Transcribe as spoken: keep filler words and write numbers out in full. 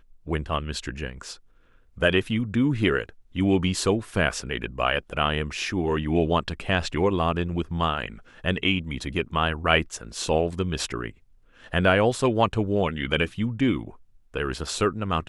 went on Mister Jenks, "that if you do hear it, you will be so fascinated by it that I am sure you will want to cast your lot in with mine and aid me to get my rights and solve the mystery. And I also want to warn you that if you do, there is a certain amount